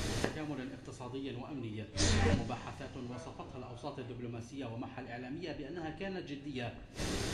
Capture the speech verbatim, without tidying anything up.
تكاملا اقتصاديا وأمنيا. مباحثات وصفتها الأوساط الدبلوماسية ومحا الإعلامية بأنها كانت جدية